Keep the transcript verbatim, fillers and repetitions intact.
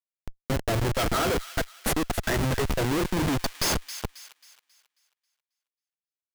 Der liberale Fraktion einen reformierten